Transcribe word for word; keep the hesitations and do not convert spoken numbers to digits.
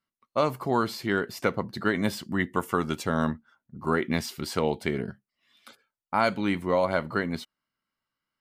Of course, here at Step Up to Greatness, we prefer the term greatness facilitator. I believe we all have greatness